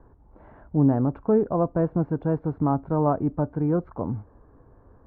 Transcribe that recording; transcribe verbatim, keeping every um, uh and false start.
U Nemačkoj ova pesma se često smatrala i patriotskom.